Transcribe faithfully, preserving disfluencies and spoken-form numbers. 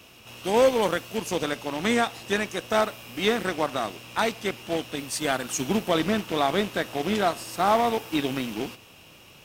Todos los recursos de la economía tienen que estar bien resguardados. Hay que potenciar el subgrupo alimento, la venta de comida sábado y domingo.